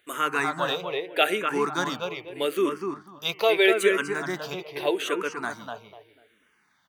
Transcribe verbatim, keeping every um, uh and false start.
महागाईमुळे काही गोरगरीब मजूर एका वेळचे अन्न देखील खाऊ शकत नाही.